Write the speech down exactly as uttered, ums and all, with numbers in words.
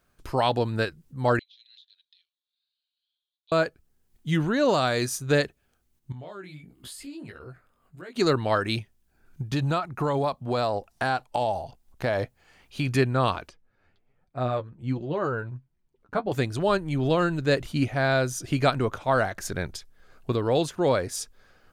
problem that Marty. But you realize that Marty Senior, regular Marty, did not grow up well at all. Okay. He did not. Um, you learn a couple things. One, you learned that he has, he got into a car accident with a Rolls Royce